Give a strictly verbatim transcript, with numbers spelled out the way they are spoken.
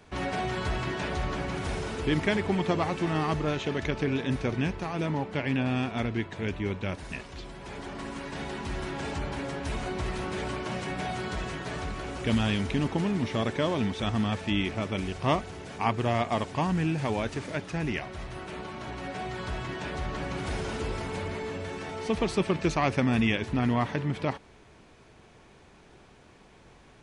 بإمكانكم متابعتنا عبر شبكة الإنترنت على موقعنا أرابيك راديو دوت نت، كما يمكنكم المشاركة والمساهمة في هذا اللقاء عبر أرقام الهواتف التالية: صفر صفر تسعة ثمانية اثنان واحد مفتاح